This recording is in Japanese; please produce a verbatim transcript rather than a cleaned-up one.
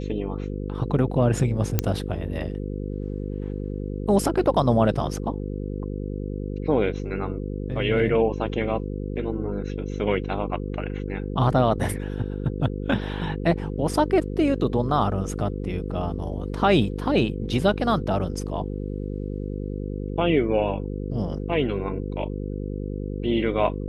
すぎます。迫力ありすぎますね、確かにね。お酒とか飲まれたんですか？そうですね。なんかいろいろお酒があって飲んだんですけど、すごい高かったですね。あ、高かったです。え、お酒っていうとどんなあるんですかっていうか、あの、タイ、タイ、地酒なんてあるんですか？タイは、うん、タイのなんか、ビールが